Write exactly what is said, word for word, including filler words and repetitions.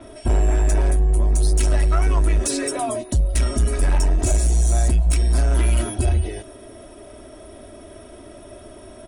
I know people say though.